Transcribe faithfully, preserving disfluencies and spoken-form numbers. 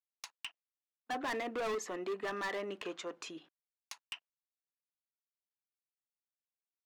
Baba ne dwa uso ndiga mare nikech oti.